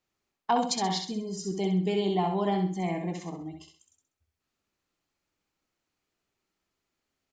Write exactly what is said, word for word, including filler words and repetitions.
Hautsa astindu zuten bere laborantza erreformek.